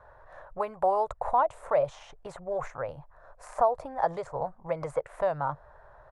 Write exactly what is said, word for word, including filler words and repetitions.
When boiled quite fresh is watery. Salting a little renders it firmer.